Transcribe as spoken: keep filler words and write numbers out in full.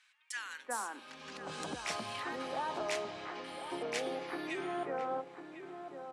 Dance. Dance.